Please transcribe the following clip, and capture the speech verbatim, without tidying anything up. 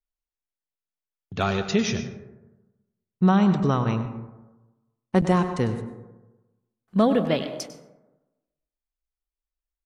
Dietitian. Mind-blowing. Adaptive. Motivate.